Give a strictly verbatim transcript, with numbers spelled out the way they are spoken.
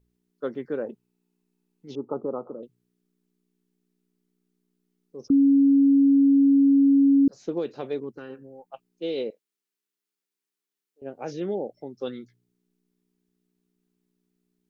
かけくらい。じゅっかけらくらい。そうそう、すごい食べ応えもあって、なんか味も本当に